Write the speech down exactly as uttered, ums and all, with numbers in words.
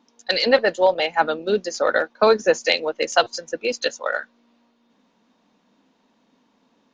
An individual may have a mood disorder coexisting with a substance abuse disorder.